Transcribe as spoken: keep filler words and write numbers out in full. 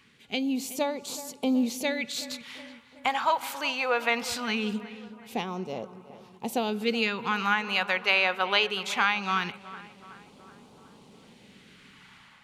And you searched and you searched, and hopefully you eventually found it. I saw a video online the other day of a lady trying on